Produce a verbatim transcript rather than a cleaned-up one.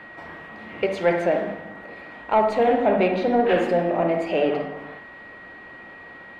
It's written, I'll turn conventional wisdom on its head.